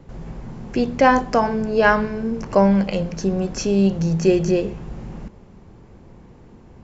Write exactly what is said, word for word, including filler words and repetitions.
Pita Tom Yam Goong and Kimchi Jjigae